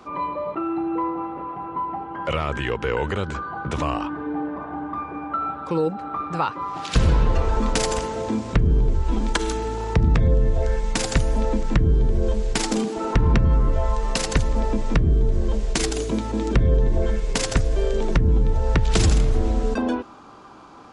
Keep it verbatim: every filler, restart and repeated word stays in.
Radio Beograd dva. Klub dva.